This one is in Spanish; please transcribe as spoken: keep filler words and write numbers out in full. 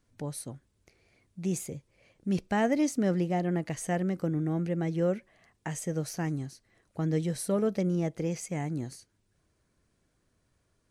pozo. Dice, mis padres me obligaron a casarme con un hombre mayor hace dos años, cuando yo solo tenía trece años.